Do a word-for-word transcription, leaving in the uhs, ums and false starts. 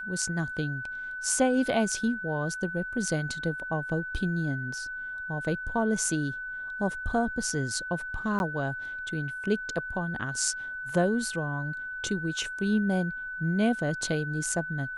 was nothing, save as he was the representative of opinions, of a policy, of purposes, of power to inflict upon us those wrongs to which free men never tamely submit.